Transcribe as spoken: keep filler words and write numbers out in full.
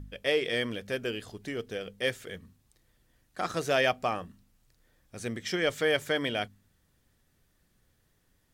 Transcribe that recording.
איי אם לתדר איכותי יותר, אף אם. ככה זה היה פעם. אז הם ביקשו יפה יפה מילה.